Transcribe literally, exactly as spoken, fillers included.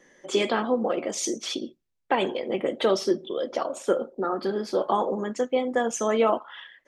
阶段或某一个时期扮演那个救世主的角色，然后就是说哦，我们这边的所有